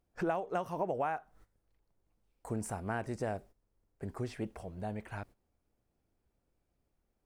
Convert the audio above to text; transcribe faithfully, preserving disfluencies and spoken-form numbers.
แล้วแล้วเขาก็บอกว่าคุณสามารถที่จะเป็นคู่ชีวิตผมได้ไหมครับ